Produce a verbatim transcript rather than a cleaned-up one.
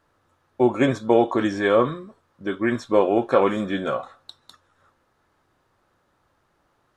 Au Greensboro Coliseum de Greensboro, Caroline du Nord.